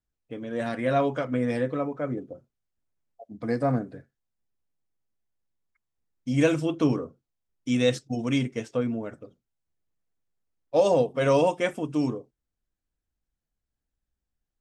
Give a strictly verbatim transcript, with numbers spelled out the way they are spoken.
que me dejaría la boca, me dejaría con la boca abierta, completamente. Ir al futuro y descubrir que estoy muerto. Ojo, pero ojo que es futuro.